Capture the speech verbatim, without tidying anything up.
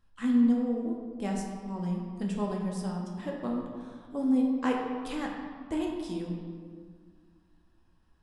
I know, gasped Molly, controlling her sobs. I won't. Only I can't thank you.